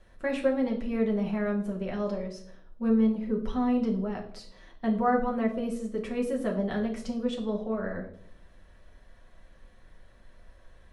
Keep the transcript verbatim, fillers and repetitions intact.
Fresh women appeared in the harems of the elders, women who pined and wept, and bore upon their faces the traces of an unextinguishable horror.